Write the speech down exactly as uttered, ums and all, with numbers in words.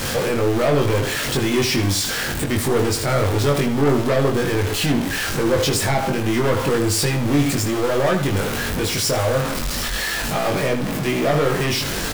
and irrelevant to the issues before this panel. There's nothing more relevant and acute than what just happened in New York during the same week as the oral argument, Mister Sauer. Um, and the other issue